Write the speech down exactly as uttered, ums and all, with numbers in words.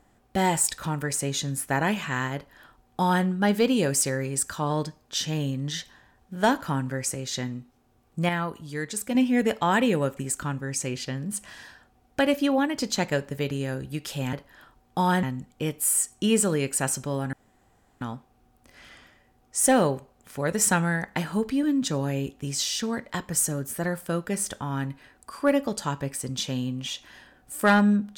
best conversations that I had on my video series called Change the Conversation. Now, you're just going to hear the audio of these conversations, but if you wanted to check out the video, you can. On it's easily accessible on our channel. So, for the summer, I hope you enjoy these short episodes that are focused on critical topics in change, from